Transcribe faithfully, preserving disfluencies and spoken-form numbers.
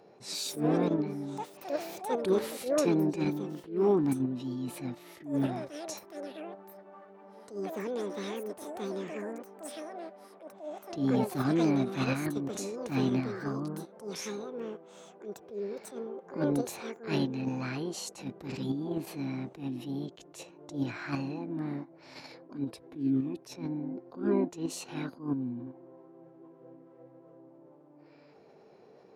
schönen, duftenden Blumenwiese führt. Die Sonne wärmt deine Haut. Die Sonne wärmt deine Haut. Und eine leichte Brise bewegt die Halme und Blüten um dich herum.